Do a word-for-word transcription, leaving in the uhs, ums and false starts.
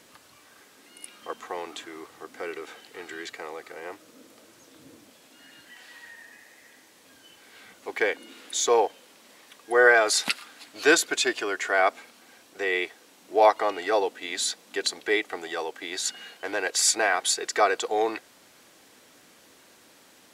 are prone to repetitive injuries, kind of like I am. Okay, so whereas this particular trap, they walk on the yellow piece, get some bait from the yellow piece, and then it snaps. It's got its own